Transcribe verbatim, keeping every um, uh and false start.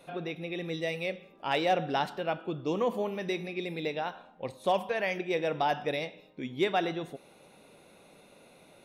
आपको देखने के लिए मिल जाएंगे। आई आर ब्लास्टर आपको दोनों फोन में देखने के लिए मिलेगा। और सॉफ्टवेयर एंड की अगर बात करें तो ये वाले जो फोन